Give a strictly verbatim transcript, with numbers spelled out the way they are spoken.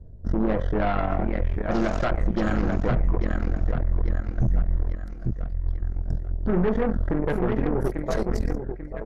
si riesce a, si riesce a rilassarsi pienamente, ecco, pienamente, ecco, pienamente, ecco, pienamente, ecco. Tu invece che mi racconti?